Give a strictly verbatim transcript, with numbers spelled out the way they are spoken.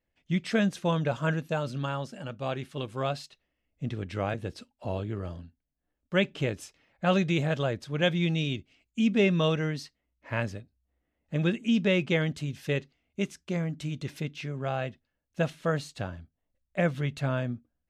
You transformed one hundred thousand miles and a body full of rust into a drive that's all your own. Brake kits, L E D headlights, whatever you need, eBay Motors has it. And with eBay Guaranteed Fit, it's guaranteed to fit your ride the first time, every time,